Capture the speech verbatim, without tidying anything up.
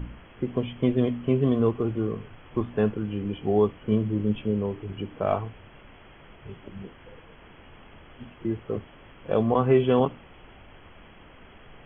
fica uns quinze, quinze minutos do, do centro de Lisboa, quinze, vinte minutos de carro. Isso. É uma região